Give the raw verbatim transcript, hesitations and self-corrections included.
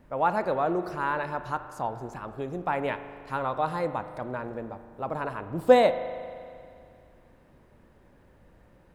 แปลว่าถ้าเกิดว่าลูกค้านะครับพัก สองถึงสาม คืนขึ้นไปเนี่ยทางเราก็ให้บัตรกำนันเป็นแบบรับประทานอาหารบุฟเฟ่